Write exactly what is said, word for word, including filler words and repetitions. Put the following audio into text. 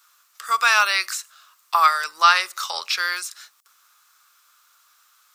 Probiotics are live cultures